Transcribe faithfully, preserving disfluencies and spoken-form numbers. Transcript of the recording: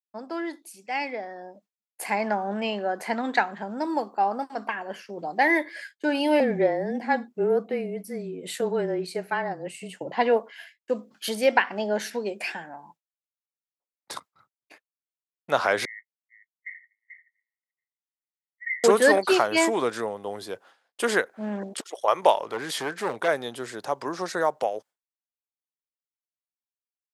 可能都是几代人才能那个才能长成那么高那么大的树的。但是就因为人他比如说对于自己社会的一些发展的需求，他就就直接把那个树给砍了。那还是说这种砍树的这种东西，就是嗯，就是环保的，其实这种概念就是它不是说是要保护。